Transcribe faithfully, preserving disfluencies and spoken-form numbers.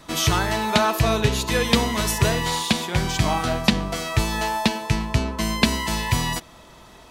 Im Scheinwerferlicht ihr junges Lächeln strahlt.